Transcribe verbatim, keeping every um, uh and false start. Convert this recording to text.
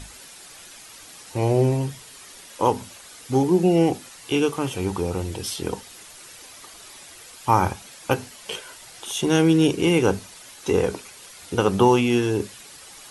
어,あ、僕も映画鑑賞よくやるんですよ。はい。あ、ちなみに映画って、なんかどういう